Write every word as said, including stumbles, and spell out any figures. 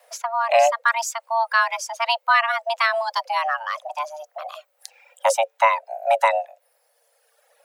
vuodessa, e- parissa kuukaudessa. Se riippuu aina vähän, mitä muuta työn alla, että miten se sitten menee. Ja sitten, miten